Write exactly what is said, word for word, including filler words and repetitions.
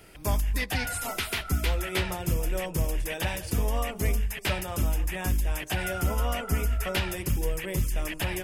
Pop the pics. Only him alone know about your life story. So no man can talk to your worry. Only quarry time for your